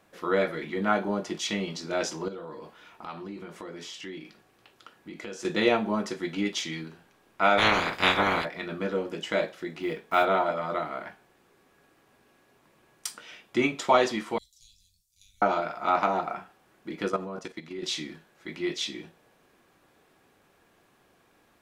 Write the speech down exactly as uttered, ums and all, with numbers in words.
forever. You're not going to change. That's literal. I'm leaving for the street. Because today I'm going to forget you. Ara, ara, in the middle of the track, forget. Ara, ara. Think twice before. Ah, aha. Because I'm going to forget you. Forget you.